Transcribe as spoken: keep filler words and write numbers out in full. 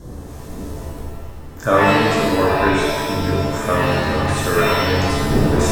Thousands of workers can move from those surroundings to this